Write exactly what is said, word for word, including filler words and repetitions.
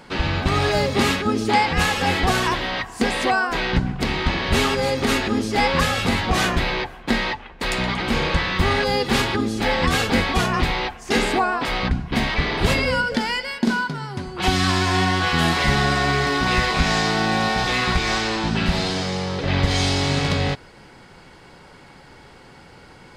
Voulez-vous coucher avec moi ce soir? Voulez-vous coucher avec moi? Voulez-vous coucher avec moi ce soir? We'll let it bubble.